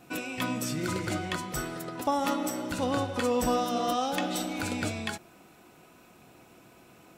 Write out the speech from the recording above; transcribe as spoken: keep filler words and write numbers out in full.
Pan poprowadzi.